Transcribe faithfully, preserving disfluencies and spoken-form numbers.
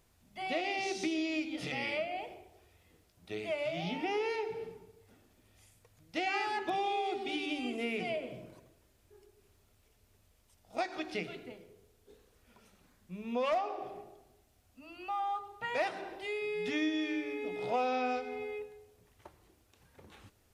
Débiter. Défiler. Débobiner. Recruter. Mot. Mot perdu.